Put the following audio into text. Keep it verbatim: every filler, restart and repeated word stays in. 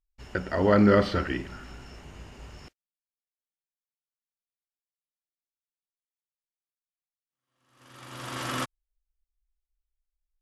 at our nursery.